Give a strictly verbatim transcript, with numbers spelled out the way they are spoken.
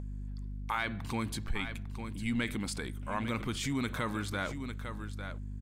I'm going to pick, going to you make a mistake, or I'm going to put you in a covers that